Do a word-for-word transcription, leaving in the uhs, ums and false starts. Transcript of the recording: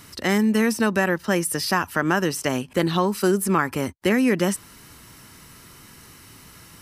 And there's no better place to shop for Mother's Day than Whole Foods Market. They're your destination.